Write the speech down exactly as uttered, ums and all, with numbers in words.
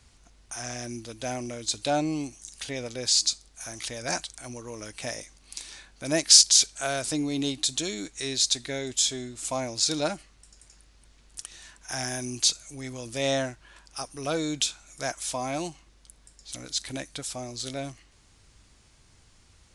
and the downloads are done. Clear the list and clear that, and we're all okay. The next uh, thing we need to do is to go to FileZilla, and we will there upload that file. So let's connect to FileZilla.